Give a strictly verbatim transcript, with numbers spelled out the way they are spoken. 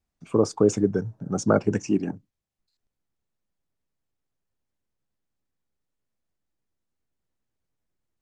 فرص كويسه جدا، انا سمعت كده كتير يعني.